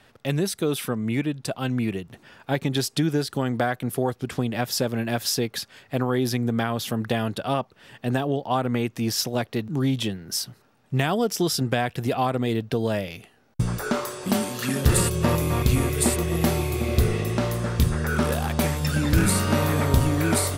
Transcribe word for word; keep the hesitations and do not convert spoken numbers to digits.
And this goes from muted to unmuted. I can just do this going back and forth between F seven and F six and raising the mouse from down to up, and that will automate these selected regions. Now let's listen back to the automated delay.